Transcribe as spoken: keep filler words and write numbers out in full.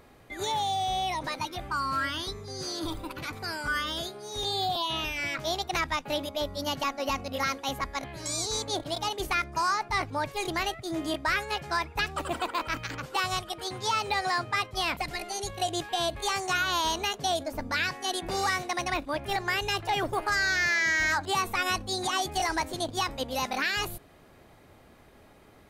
Yeay, lompat lagi, poing. Poing. Ini kenapa Krabby Patty-nya jatuh-jatuh di lantai seperti ini? Ini kan bisa kotor. Mochil di mana tinggi banget, kotak. Jangan ketinggian dong lompatnya. Seperti ini Krabby Patty yang gak enak ya. Itu sebabnya dibuang, teman-teman. Mochil mana, coy? Wow, dia sangat tinggi. Ayo lompat sini. Ya, Babila berhasil.